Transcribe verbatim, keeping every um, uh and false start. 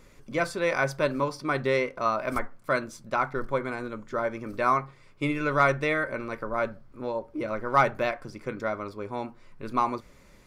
Yesterday, I spent most of my day uh, at my friend's doctor appointment. I ended up driving him down. He needed a ride there and like a ride, well, yeah, like a ride back because he couldn't drive on his way home. And his mom was